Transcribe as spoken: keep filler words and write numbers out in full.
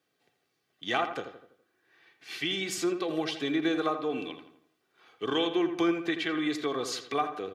Iată, fiii sunt o moștenire de la Domnul. Rodul pântecelui este o răsplată